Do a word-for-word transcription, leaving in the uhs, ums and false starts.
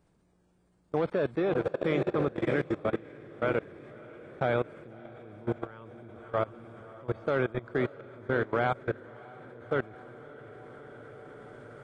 And what that did is change some of the energy by credit. Pilots can usually move around through the thrust. We started increasing very rapid. We started